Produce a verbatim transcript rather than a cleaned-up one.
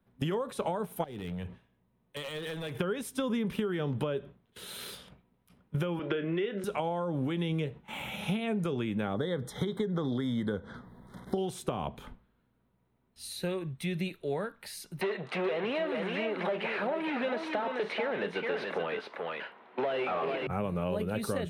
The orcs are fighting, and, and like there is still the Imperium, but the the Nids are winning handily now. They have taken the lead, full stop. So do the orcs? Do, do any of the like? How are you going to stop the Tyranids at this point? Like I don't know. Like the you said,